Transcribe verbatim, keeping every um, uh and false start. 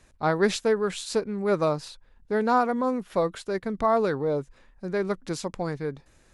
I wish they were sittin' with us. They're not among folks they can parley with, and they look disappointed."